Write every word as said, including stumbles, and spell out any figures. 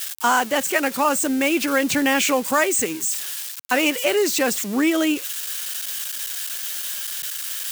uh, that's going to cause some major international crises. I mean, it is just really